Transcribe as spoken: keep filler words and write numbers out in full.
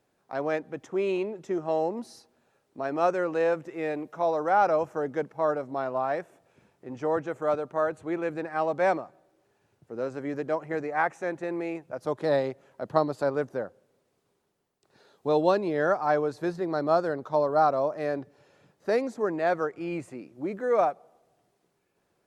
I went between two homes. My mother lived in Colorado for a good part of my life, in Georgia for other parts. We lived in Alabama. For those of you that don't hear the accent in me, that's okay. I promise I lived there. Well, one year I was visiting my mother in Colorado, and things were never easy. We grew up